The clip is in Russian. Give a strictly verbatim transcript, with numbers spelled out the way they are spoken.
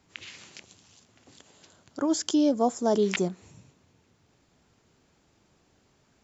русские во флориде